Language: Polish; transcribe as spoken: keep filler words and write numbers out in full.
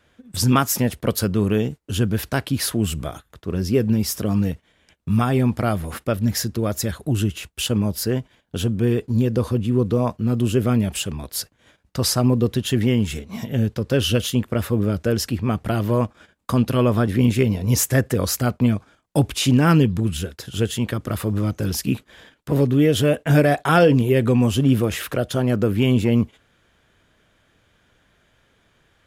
wzmacniać procedury, żeby w takich służbach, które z jednej strony mają prawo w pewnych sytuacjach użyć przemocy, żeby nie dochodziło do nadużywania przemocy. To samo dotyczy więzień. To też Rzecznik Praw Obywatelskich ma prawo kontrolować więzienia. Niestety ostatnio obcinany budżet Rzecznika Praw Obywatelskich powoduje, że realnie jego możliwość wkraczania do więzień